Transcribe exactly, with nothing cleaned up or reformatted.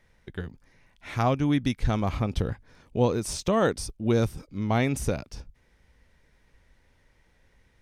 group. How do we become a hunter? Well, it starts with mindset.